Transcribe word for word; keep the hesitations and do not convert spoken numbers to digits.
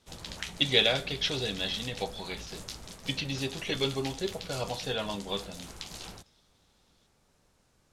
Il y a là quelque chose à imaginer pour progresser. Utilisez toutes les bonnes volontés pour faire avancer la langue bretonne.